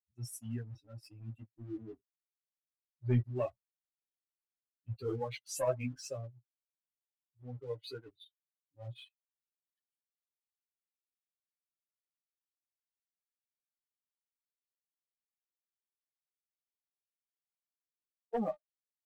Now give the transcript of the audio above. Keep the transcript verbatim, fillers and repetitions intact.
decia, assim, tipo, veicular. Então eu acho que se alguém que sabe, vão acabar por ser eles. Mas, porra,